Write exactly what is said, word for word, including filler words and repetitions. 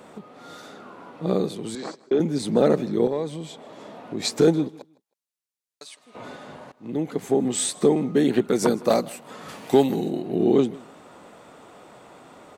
As, os estandes maravilhosos, o estande do Fantástico. Nunca fomos tão bem representados como hoje.